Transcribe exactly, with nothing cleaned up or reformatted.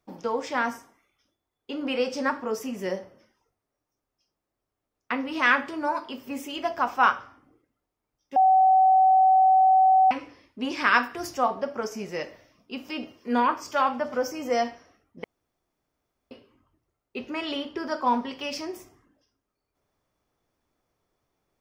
doshas in Virechana procedure. And we have to know, if we see the kapha, we have to stop the procedure. If we not stop the procedure, it may lead to the complications